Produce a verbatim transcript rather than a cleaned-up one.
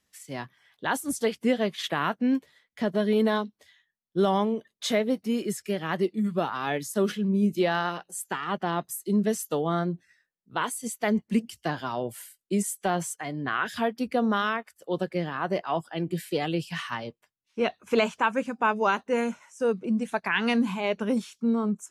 Sehr. Lass uns gleich direkt starten, Katharina. Longevity ist gerade überall. Social Media, Startups, Investoren. Was ist dein Blick darauf? Ist das ein nachhaltiger Markt oder gerade auch ein gefährlicher Hype? Ja, vielleicht darf ich ein paar Worte so in die Vergangenheit richten. Und